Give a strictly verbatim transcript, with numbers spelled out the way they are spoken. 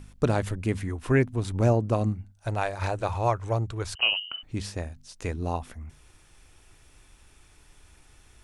But I forgive you, for it was well done, and I had a hard run to escape, he said, still laughing.